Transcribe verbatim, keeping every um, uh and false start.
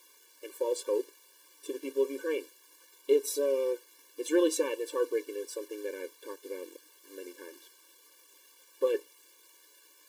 and false hope to the people of Ukraine. It's, uh, it's really sad, and it's heartbreaking, and it's something that I've talked about many times. But